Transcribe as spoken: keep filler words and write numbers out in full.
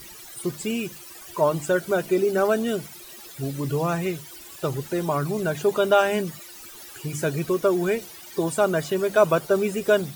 सुची, कॉन्सर्ट में अकेली न वञ। मूं ॿुधो आहे त हुते माण्हू नशो कंदा आहिनि। थी सघे थो त उहे तोसां नशे में का बदतमीज़ी कनि।